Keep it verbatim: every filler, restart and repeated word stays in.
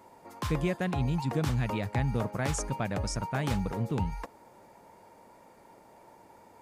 Kegiatan ini juga menghadiahkan door prize kepada peserta yang beruntung.